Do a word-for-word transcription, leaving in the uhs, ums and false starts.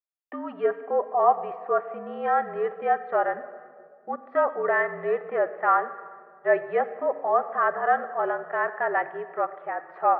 यसको अविश्वसनीय नृत्य चरण, उच्च उडान नृत्य चाल र यसको असाधारण अलङ्कारका लागि प्रख्यात छ।